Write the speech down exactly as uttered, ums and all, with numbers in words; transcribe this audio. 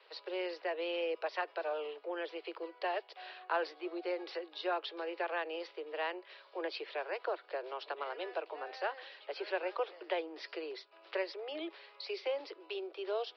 Després d'haver passat per algunes dificultats, els divuitens Jocs Mediterranis tindran una xifra rècord, que no està malament per començar, la xifra rècord d'inscrits, tres mil sis-cents vint-i-dos